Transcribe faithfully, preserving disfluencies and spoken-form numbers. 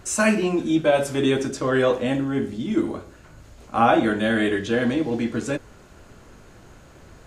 Exciting E BATS video tutorial and review. I, your narrator Jeremy, will be presenting